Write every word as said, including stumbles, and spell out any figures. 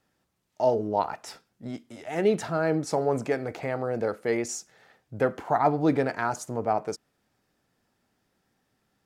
a lot. Anytime someone's getting a camera in their face, they're probably going to ask them about this.